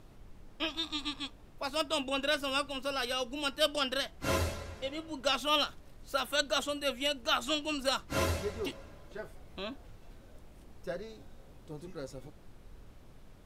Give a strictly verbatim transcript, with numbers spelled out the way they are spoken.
Façon ton bon dresse, on va comme ça là, il y a augmenté bon dresse. Et puis pour garçon là, ça fait garçon devient garçon comme ça. Chef, hein? Tu as dit ton truc là, ça fait.